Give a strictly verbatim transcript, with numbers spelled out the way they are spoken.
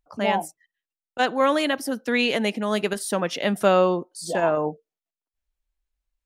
Clance. Yeah. But we're only in episode three and they can only give us so much info. So